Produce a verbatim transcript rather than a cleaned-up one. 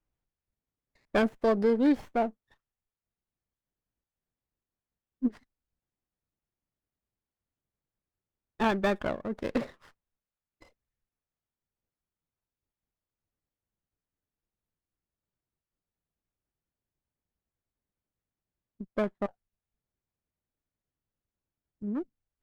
Un sport de riche, ça. Ah, d'accord, ok. D'accord. Mhm.